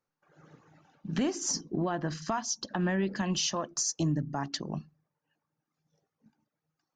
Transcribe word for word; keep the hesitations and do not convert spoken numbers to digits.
These were the first American shots in the battle.